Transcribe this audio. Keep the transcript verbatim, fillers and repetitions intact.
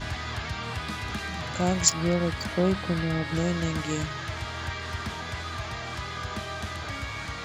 как сделать койку на одной ноге